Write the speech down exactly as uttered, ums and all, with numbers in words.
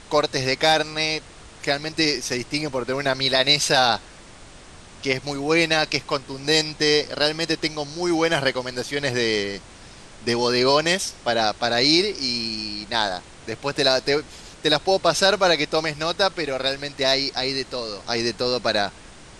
cortes de carne. Realmente se distingue por tener una milanesa que es muy buena, que es contundente. Realmente tengo muy buenas recomendaciones de, de bodegones para, para ir y nada. Después te, la, te, te las puedo pasar para que tomes nota, pero realmente hay, hay de todo. Hay de todo para,